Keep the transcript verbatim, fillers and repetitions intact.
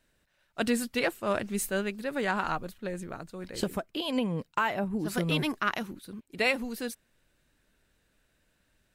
Og det er så derfor, at vi stadigvæk... Det er derfor, jeg har arbejdsplads i Vartov i dag. Så foreningen ejer huset Så foreningen nu. ejer huset. I dag er huset